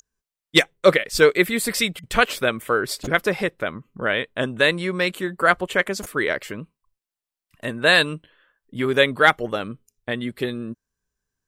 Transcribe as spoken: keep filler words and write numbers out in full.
Yeah, okay, so if you succeed to touch them first, you have to hit them, right? And then you make your grapple check as a free action. And then you then grapple them, and you can